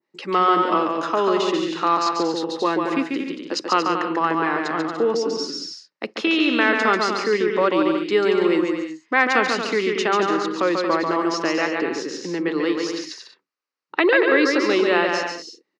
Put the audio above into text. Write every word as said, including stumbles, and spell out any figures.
command of Coalition Task Force one fifty as part of the Combined Maritime Forces, a key maritime security body dealing with maritime security challenges posed by non-state actors in the Middle East. I noted recently that